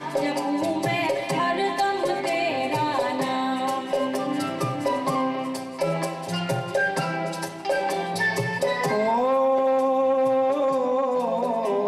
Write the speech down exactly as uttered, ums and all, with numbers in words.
जपूं मैं हरदम तेरा नाम। ओ